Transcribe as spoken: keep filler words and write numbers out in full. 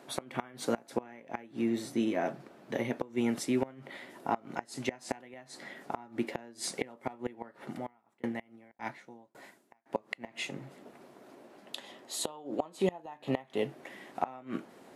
sometimes, so that's why I use the uh, the Hippo V N C one. Um, I suggest that, I guess, uh, because it'll probably work more often than your actual MacBook connection. So once you have that connected, um,